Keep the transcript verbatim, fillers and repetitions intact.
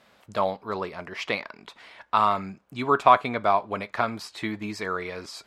don't really understand. Um, you were talking about when it comes to these areas,